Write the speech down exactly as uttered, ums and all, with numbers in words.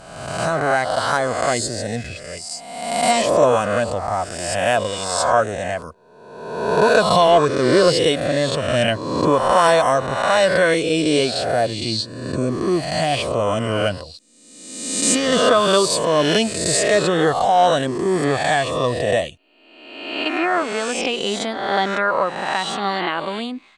counteract the higher prices and interest rates. Cash flow on rental properties in Abilene is harder than ever. Book a call with the Real Estate Financial Planner to apply our proprietary eighty-eight strategies to improve cash flow on your rentals. See the show notes for a link to schedule your call and improve your cash flow today. If you're a real estate agent, lender, or professional in Abilene,